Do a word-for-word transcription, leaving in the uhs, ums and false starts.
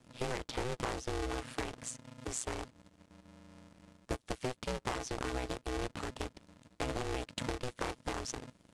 "You are ten thousand more francs," he said. "With the fifteen thousand already in your pocket, I will make twenty-five thousand.